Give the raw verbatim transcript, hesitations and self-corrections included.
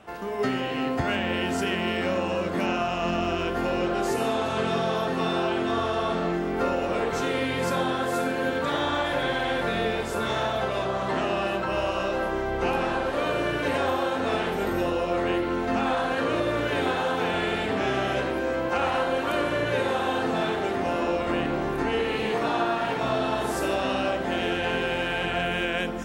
We praise thee, O God, for the Son of thy love, for Jesus who died and is now gone above. Hallelujah, life and glory. Hallelujah, amen. Hallelujah, life and glory. Revive us again.